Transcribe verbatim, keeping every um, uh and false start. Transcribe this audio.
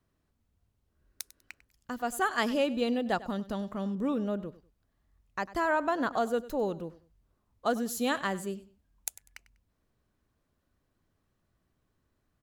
Afasa ahaebien no da kɔntɔnkrɔnbru no do. Ataraba na ɔdze too do. Ɔdze sua adze.